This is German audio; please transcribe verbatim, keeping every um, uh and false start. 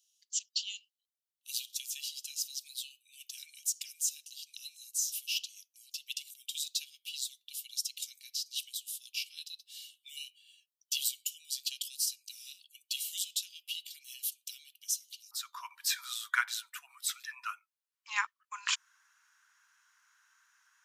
akzeptieren? Also tatsächlich das, was man so modern als ganzheitlichen Ansatz versteht. Die medikamentöse Therapie sorgt dafür, dass die Krankheit nicht mehr so fortschreitet. Nur die Symptome sind ja trotzdem da und die Physiotherapie kann helfen, damit besser klarzukommen, beziehungsweise sogar die Symptome zu lindern. Ja, und